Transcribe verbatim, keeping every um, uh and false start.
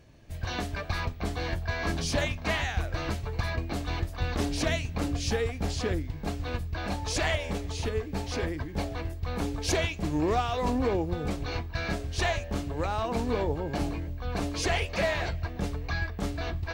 Shake that. Shake, shake, shake. Shake, shake, shake. Shake, rock and roll. Shake, rock and roll. Shake it.